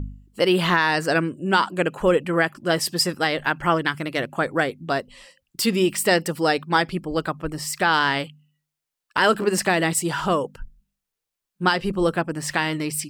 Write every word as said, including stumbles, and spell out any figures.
that he has, and I'm not going to quote it directly, like specifically, I'm probably not going to get it quite right, but to the extent of like, my people look up in the sky, I look up in the sky and I see hope. My people look up in the sky and they see